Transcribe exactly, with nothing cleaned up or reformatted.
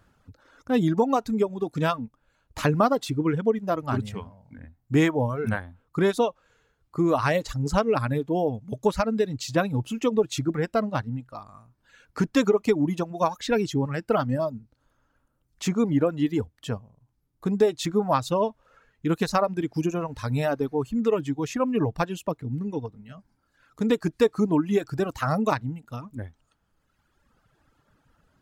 그러니까 일본 같은 경우도 그냥 달마다 지급을 해버린다는 거 그렇죠. 아니에요. 네. 매월. 네. 그래서 그 아예 장사를 안 해도 먹고 사는 데는 지장이 없을 정도로 지급을 했다는 거 아닙니까? 그때 그렇게 우리 정부가 확실하게 지원을 했더라면 지금 이런 일이 없죠. 근데 지금 와서 이렇게 사람들이 구조조정 당해야 되고 힘들어지고 실업률 높아질 수밖에 없는 거거든요. 근데 그때 그 논리에 그대로 당한 거 아닙니까? 네.